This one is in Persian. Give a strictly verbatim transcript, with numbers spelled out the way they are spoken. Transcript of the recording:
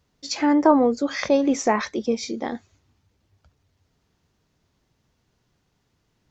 چند تا موضوع خیلی سختی کشیدن.